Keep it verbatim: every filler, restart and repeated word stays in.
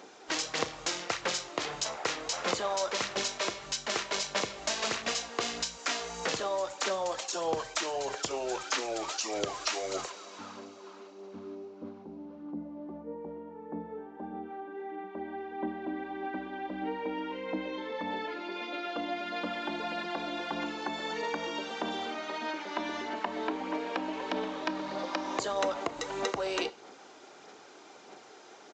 Don't wait.